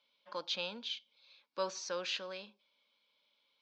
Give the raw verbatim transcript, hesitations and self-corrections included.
change, both socially